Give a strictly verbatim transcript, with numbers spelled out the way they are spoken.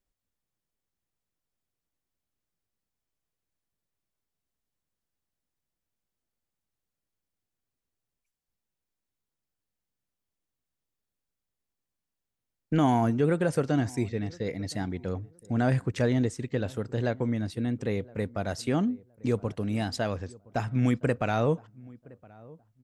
No, yo creo que la suerte no existe en ese, en ese ámbito. Una vez escuché a alguien decir que la suerte es la combinación entre preparación y oportunidad, ¿sabes? Estás muy preparado